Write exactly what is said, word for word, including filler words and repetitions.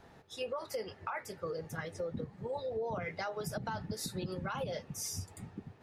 He wrote an article entitled "The Wool War" that was about the swing riots.